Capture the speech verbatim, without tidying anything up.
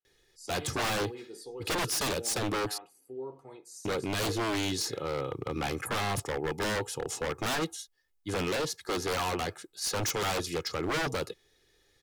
That's why we cannot say that Sandbox neither is uh, a Minecraft or Roblox or Fortnite, even less because they are like centralized virtual world that